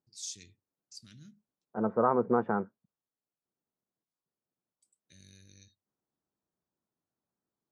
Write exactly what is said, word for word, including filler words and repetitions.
الشيء تسمعنها؟ انا بصراحه ما اسمعش عنها. آه